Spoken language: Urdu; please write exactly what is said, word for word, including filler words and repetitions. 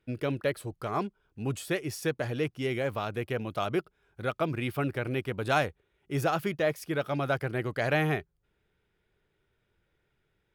انکم ٹیکس حکام مجھ سے اس سے پہلے کیے گئے وعدے کے مطابق رقم ری فنڈ کرنے کے بجائے اضافی ٹیکس کی رقم ادا کرنے کو کہہ رہے ہیں۔